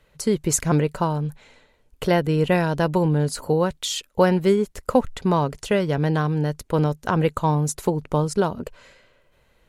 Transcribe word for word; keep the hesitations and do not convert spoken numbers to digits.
typisk amerikan, klädd i röda bomullsshorts och en vit kort magtröja med namnet på något amerikanskt fotbollslag.